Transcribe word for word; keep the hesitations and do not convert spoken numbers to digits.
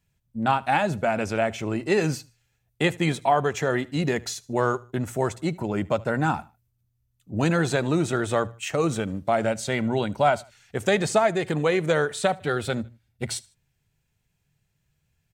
not as bad as it actually is if these arbitrary edicts were enforced equally, but they're not. Winners and losers are chosen by that same ruling class. If they decide they can wave their scepters and ex-